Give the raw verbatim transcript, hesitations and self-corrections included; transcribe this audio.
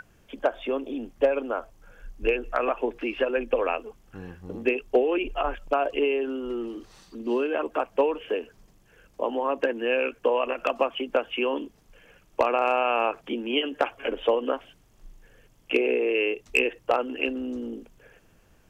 citación interna de, a la justicia electoral. Uh-huh. De hoy hasta el nueve al catorce vamos a tener toda la capacitación para quinientas personas que están en